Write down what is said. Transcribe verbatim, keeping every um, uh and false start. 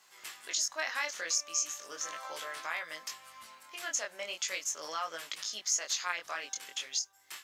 which is quite high for a species that lives in a colder environment. Penguins have many traits that allow them to keep such high body temperatures.